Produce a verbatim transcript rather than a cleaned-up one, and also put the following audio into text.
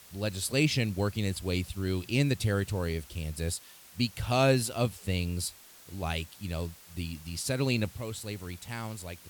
legislation working its way through in the territory of Kansas because of things like, you know, the, the settling of pro-slavery towns like the